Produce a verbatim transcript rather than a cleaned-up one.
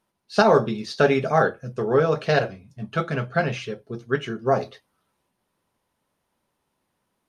Sowerby studied art at the Royal Academy and took an apprenticeship with Richard Wright.